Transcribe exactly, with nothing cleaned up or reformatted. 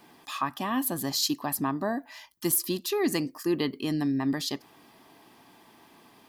podcast as a SheQuest member, this feature is included in the membership.